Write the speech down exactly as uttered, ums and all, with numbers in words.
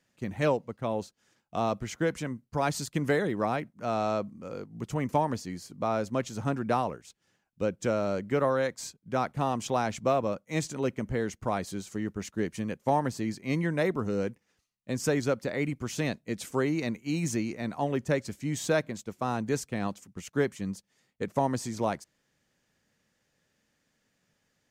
can help because uh, prescription prices can vary, right, uh, uh, between pharmacies by as much as one hundred dollars. But uh, GoodRx.com slash Bubba instantly compares prices for your prescription at pharmacies in your neighborhood and saves up to eighty percent. It's free and easy and only takes a few seconds to find discounts for prescriptions at pharmacies like